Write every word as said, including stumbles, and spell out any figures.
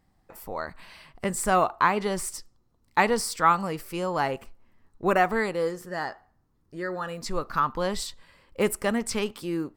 for. And so I just, I just strongly feel like whatever it is that you're wanting to accomplish, it's going to take you